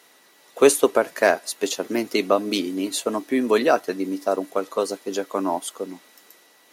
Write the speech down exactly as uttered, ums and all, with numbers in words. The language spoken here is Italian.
Questo perché, specialmente i bambini, sono più invogliati ad imitare un qualcosa che già conoscono.